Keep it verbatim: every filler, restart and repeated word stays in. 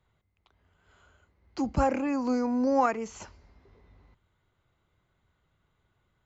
тупорылую морис